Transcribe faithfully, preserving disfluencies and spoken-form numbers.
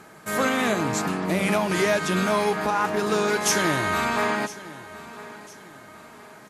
Friends ain't on the edge of no popular trend.